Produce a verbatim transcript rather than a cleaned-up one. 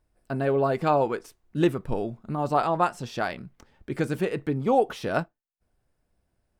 And they were like, oh, it's Liverpool. And I was like, oh, that's a shame. Because if it had been Yorkshire,